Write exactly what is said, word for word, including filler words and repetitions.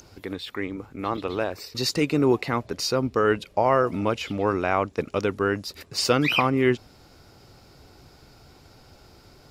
Gonna scream nonetheless. Just take into account that some birds are much more loud than other birds. Sun conures